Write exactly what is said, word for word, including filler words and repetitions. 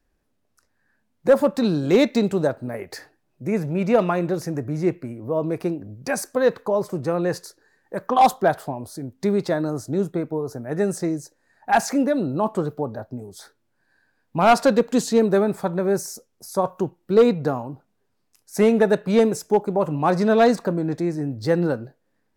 Therefore, till late into that night, these media minders in the B J P were making desperate calls to journalists across platforms in T V channels, newspapers and agencies, asking them not to report that news. Maharashtra Deputy C M Devendra Fadnavis sought to play it down, saying that the P M spoke about marginalized communities in general